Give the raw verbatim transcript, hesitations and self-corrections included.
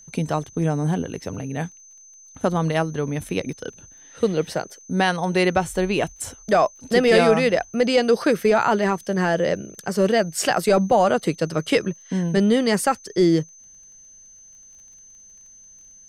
Och inte alltid på Grönan heller liksom längre. För att man blir äldre och mer feg typ. hundra procent. Men om det är det bästa du vet. Ja, nej men jag, jag gjorde ju det. Men det är ändå sjukt för jag har aldrig haft den här alltså, rädsla. Alltså jag har bara tyckt att det var kul. Mm. Men nu när jag satt i